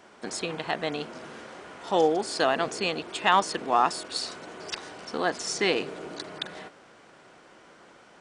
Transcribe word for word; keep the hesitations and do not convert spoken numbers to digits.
Doesn't seem to have any holes, so I don't see any chalcid wasps. So let's see.